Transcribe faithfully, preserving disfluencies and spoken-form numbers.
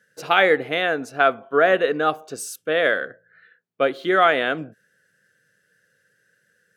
Hired hands have bread enough to spare, but here I am